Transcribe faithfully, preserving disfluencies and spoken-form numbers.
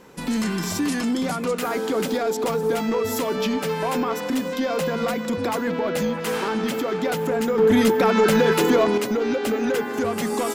See me, I no like your girls cause them no surgery. All my street girls, they like to carry body. And if your girlfriend no green, can no live here, no, no live here because